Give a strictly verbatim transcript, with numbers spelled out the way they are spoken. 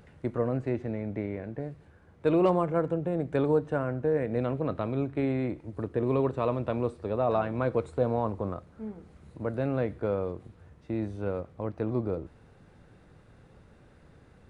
ఈ ప్రొనౌన్సియేషన్ ఏంటి అంటే తెలుగులో మాట్లాడుతుంటే నీకు తెలుగు వచ్చా అంటే నేను అనుకున్నా తమిళ్కి ఇప్పుడు తెలుగులో కూడా చాలామంది తమిళ్ వస్తుంది కదా అలా అమ్మాయికి వస్తుందేమో అనుకున్నా but then like she is our Telugu girl